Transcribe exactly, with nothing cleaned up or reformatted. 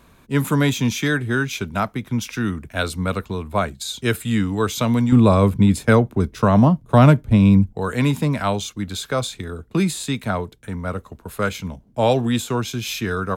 Information shared here should not be construed as medical advice. If you or someone you love needs help with trauma, chronic pain, or anything else we discuss here, please seek out a medical professional. All resources shared are